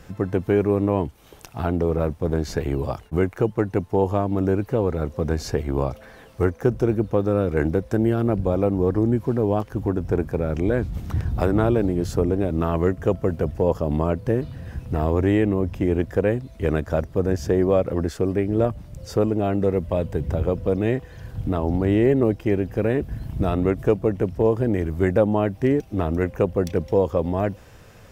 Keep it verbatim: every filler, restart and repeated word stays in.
பட்டு போயிடுவோம், ஆண்டவர் அற்புதம் செய்வார். வெட்கப்பட்டு போகாமல் இருக்க அவர் அற்புதம் செய்வார். வெட்கத்திற்கு பதிலாக ரெண்டத்தனியான பலன் வரும்னு கூட வாக்கு கொடுத்துருக்கிறார்ல. அதனால் நீங்கள் சொல்லுங்கள், நான் வெட்கப்பட்டு போக மாட்டேன், நான் அவரையே நோக்கி இருக்கிறேன், எனக்கு அற்புதம் செய்வார். அப்படி சொல்கிறீங்களா? சொல்லுங்கள் ஆண்டவரை பார்த்து, தகப்பனே நான் உண்மையே நோக்கி இருக்கிறேன், நான் வெட்கப்பட்டு போக நீர் விட மாட்டீர், நான் வெட்கப்பட்டு போக மாட்டேன்.